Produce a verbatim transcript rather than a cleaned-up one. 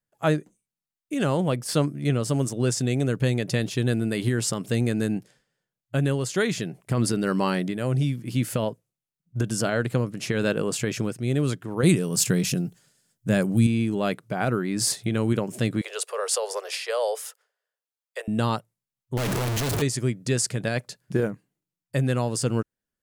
I, you know, like some, you know, someone's listening and they're paying attention and then they hear something and then an illustration comes in their mind, you know, and he, he felt the desire to come up and share that illustration with me. And it was a great illustration that we, like batteries, you know, we don't think we can just put ourselves on a shelf and not like, like just basically disconnect. Yeah. And then all of a sudden we're